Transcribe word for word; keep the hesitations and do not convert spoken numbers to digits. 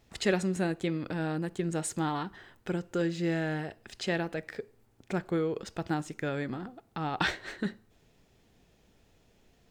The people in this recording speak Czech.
Včera jsem se nad tím, nad tím zasmála, protože včera tak tlakuju s patnáctikilovýma a